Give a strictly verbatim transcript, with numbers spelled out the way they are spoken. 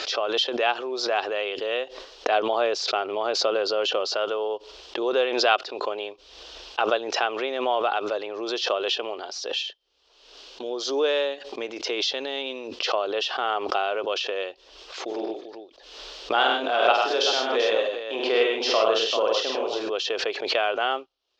چالش ده روز ده دقیقه در ماه اسفند ماه سال هزار و چهارصد و دو داریم ضبط میکنیم. اولین تمرین ما و اولین روز چالشمون هستش. موضوع مدیتیشن این چالش هم قرار باشه فرود. من وقتی داشتم به اینکه این چالش با چه موضوعی باشه فکر میکردم،